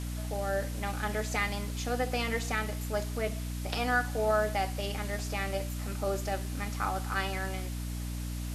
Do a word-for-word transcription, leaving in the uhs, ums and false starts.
for, you know, understanding, show that they understand it's liquid, the inner core, that they understand it's composed of metallic iron and